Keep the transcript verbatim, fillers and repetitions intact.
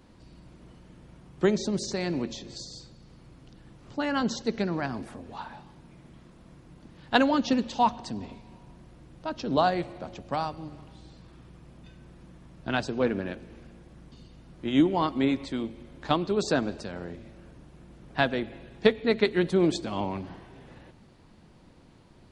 Bring some sandwiches. Plan on sticking around for a while. And I want you to talk to me about your life, about your problems. And I said, wait a minute. You want me to come to a cemetery, have a picnic at your tombstone,